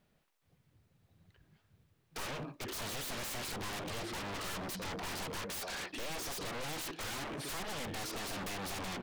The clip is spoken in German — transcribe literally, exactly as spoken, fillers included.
Dann gibt es eine süße Geschichte bei der Brief von ähm, Professor Bex. Hier ist es ähnlich, äh, Family Business in dem Sinne.